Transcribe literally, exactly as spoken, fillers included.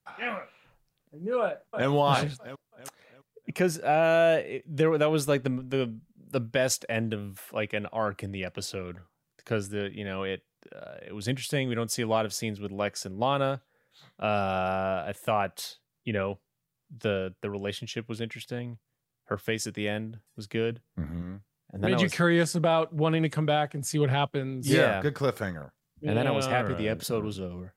I knew it. And why? Because uh, there that was like the the the best end of like an arc in the episode. Because the you know it uh, it was interesting. We don't see a lot of scenes with Lex and Lana. Uh, I thought you know the the relationship was interesting. Her face at the end was good. Mm-hmm. And then made was, you curious about wanting to come back and see what happens. Yeah, yeah. Good cliffhanger. And yeah, then I was happy right. the episode was over.